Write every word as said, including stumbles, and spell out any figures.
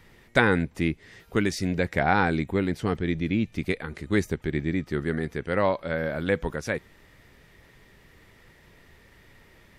tanti, quelle sindacali, quelle insomma per i diritti, che anche queste per i diritti ovviamente, però eh, all'epoca sai